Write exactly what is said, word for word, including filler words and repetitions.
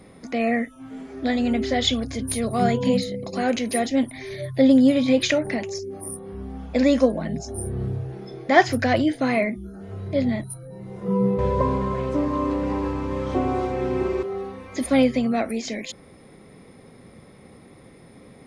there, letting an obsession with the Delali case cloud your judgment, letting you to take shortcuts. Illegal ones. That's what got you fired, isn't it? It's a funny thing about research.